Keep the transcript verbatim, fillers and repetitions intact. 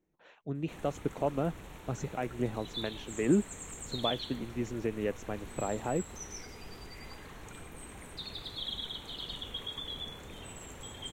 und nicht das bekomme, was ich eigentlich als Mensch will, zum Beispiel in diesem Sinne jetzt meine Freiheit,